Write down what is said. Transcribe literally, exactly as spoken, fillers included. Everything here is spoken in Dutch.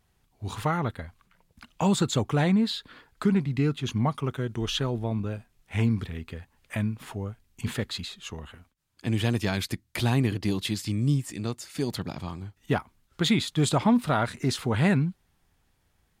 hoe gevaarlijker. Als het zo klein is, kunnen die deeltjes makkelijker door celwanden heen breken en voor infecties zorgen. En nu zijn het juist de kleinere deeltjes die niet in dat filter blijven hangen. Ja, precies. Dus de hamvraag is voor hen